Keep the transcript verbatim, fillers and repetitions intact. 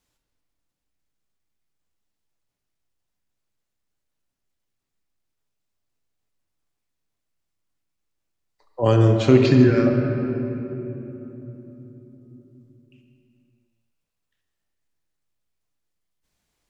Aynen, çok iyi ya.